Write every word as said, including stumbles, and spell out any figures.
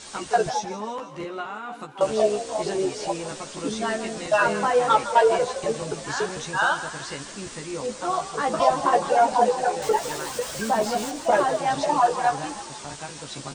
en funció de la facturació. És a dir, si la facturació d'aquest mes de febrer és entre un vint-i-cinc i un cinquanta per cent inferior a la facturació d'aquest mes de febrer de l'any vint-i-cinc, la facturació es farà càrrec del cinquanta per cent.